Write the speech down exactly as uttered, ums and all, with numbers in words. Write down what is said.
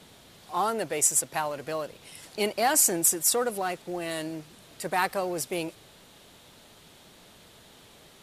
on the basis of palatability. In essence, it's sort of like when tobacco was being